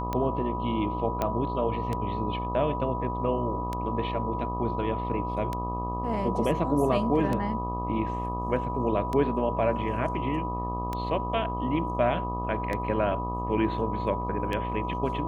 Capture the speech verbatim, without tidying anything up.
como eu tenho que focar muito na urgência e emergência do hospital, então eu tento não, não deixar muita coisa na minha frente, sabe? É, então começa a acumular coisa, né? Isso, começa a acumular coisa, eu dou uma paradinha rapidinho, só pra limpar aquela poluição visual que tá ali na minha frente e continuar.